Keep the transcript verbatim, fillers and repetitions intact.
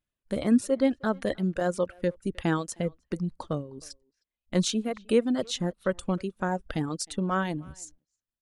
The incident of the embezzled fifty pounds had been closed, and she had given a check for twenty-five pounds to Minos.